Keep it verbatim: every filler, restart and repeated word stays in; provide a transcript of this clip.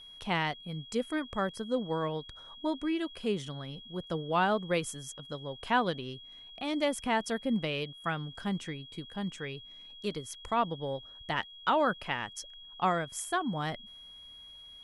cat in different parts of the world will breed occasionally with the wild races of the locality, and as cats are conveyed from country to country, it is probable that our cats are of somewhat